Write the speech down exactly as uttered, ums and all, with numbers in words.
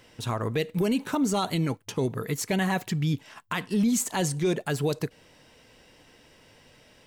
It's harder. But when it comes out in October, it's going to have to be at least as good as what the